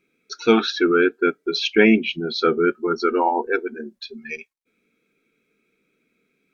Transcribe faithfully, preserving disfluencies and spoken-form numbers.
close to it that the strangeness of it was at all evident to me.